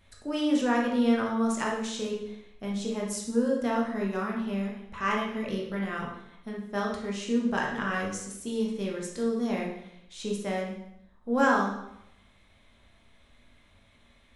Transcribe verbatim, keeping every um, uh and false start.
squeezed Raggedy Ann almost out of shape, and she had smoothed out her yarn hair, patted her apron out, and felt her shoe-button eyes to see if they were still there, she said, "Well,